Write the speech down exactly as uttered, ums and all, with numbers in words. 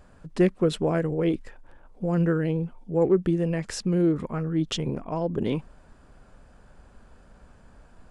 Dick was wide awake, wondering what would be the next move on reaching Albany.